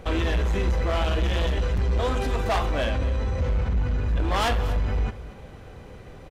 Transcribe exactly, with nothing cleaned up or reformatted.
Oh yeah, this bro, yeah. I want to give a fuck, man. In life,